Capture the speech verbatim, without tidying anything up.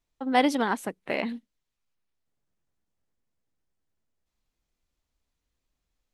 Marriage बना सकते हैं।